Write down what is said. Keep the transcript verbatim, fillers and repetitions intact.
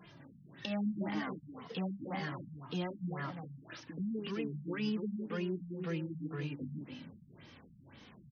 In and out, in and out, in and out. Breathe, breathe, breathe, breathe, breathe.